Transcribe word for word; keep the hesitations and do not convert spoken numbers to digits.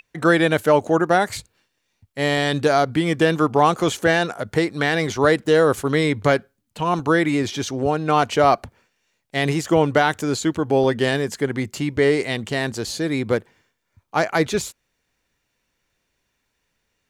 great N F L quarterbacks. And uh, being a Denver Broncos fan, uh, Peyton Manning's right there for me, but Tom Brady is just one notch up. And he's going back to the Super Bowl again. It's going to be T-Bay and Kansas City. But I, I just,